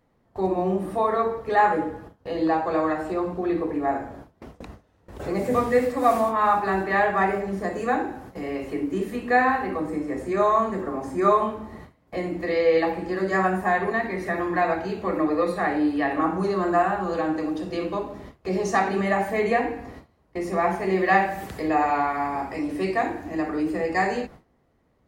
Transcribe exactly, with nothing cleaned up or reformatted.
como un foro clave en la colaboración público-privada. En este contexto vamos a plantear varias iniciativas eh, científicas, de concienciación, de promoción, entre las que quiero ya avanzar una que se ha nombrado aquí por novedosa y además muy demandada durante mucho tiempo, que es esa primera feria que se va a celebrar en, la, en IFECA, en la provincia de Cádiz.